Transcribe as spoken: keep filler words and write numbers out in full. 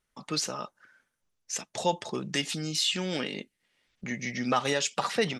un peu sa sa propre définition et du du du mariage parfait, du